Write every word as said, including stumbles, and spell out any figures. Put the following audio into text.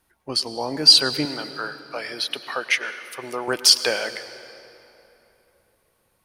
was the longest-serving member by his departure from the Riksdag.